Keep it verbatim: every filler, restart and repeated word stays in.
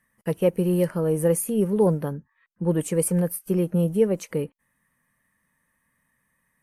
как я переехала из России в Лондон, будучи восемнадцатилетней девочкой,